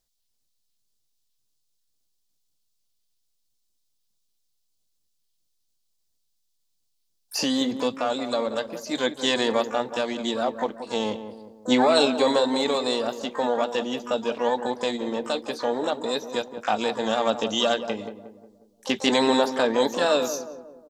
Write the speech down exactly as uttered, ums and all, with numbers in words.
Sí, total, y la verdad que sí requiere bastante habilidad porque igual yo me admiro de así como bateristas de rock o heavy metal que son unas bestias totales en esa batería que, que tienen unas cadencias